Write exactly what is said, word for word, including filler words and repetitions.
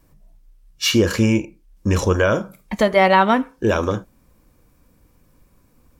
שהיא הכי נכונה. אתה יודע למה? למה?